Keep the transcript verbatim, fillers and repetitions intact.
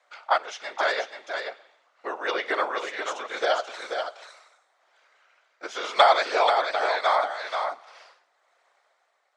I'm just going to tell you, tell you, we're really going to really going to do that, to do that. This is not a hill, not a hill, not a hill.